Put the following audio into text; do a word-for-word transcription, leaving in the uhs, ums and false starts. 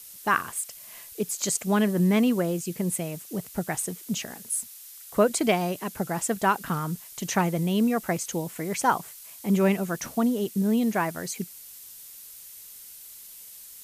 fast. It's just one of the many ways you can save with Progressive Insurance. Quote today at progressive dot com to try the Name Your Price tool for yourself and join over twenty-eight million drivers who